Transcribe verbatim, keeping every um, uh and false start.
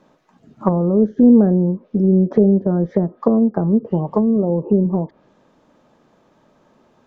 何老師問現正在石崗錦田公路勸學